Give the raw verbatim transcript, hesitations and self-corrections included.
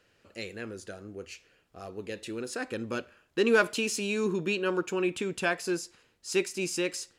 A and M has done, which uh, we'll get to in a second. But then you have T C U, who beat number twenty-two Texas sixty-six